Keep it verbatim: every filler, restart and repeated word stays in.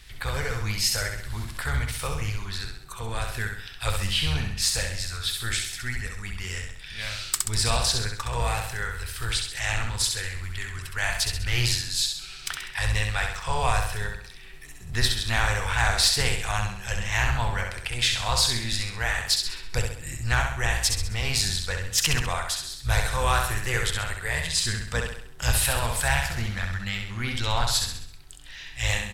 Coda, we started with Kermit Foti, who was a co-author of the human studies, those first three that we did, yeah. was also the co-author of the first animal study we did with rats in mazes. And then my co-author, this was now at Ohio State, on an animal replication, also using rats, but not rats in mazes, but in Skinner boxes. My co-author there was not a graduate student, but a fellow faculty member named Reed Lawson. And